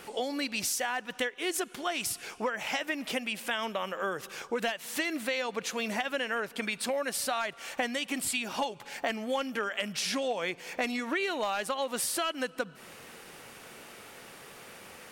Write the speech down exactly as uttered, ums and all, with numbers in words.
only be sad, but there is a place where heaven can be found on earth, where that thin veil between heaven and earth can be torn aside and they can see hope and wonder and joy. And you realize all of a sudden that the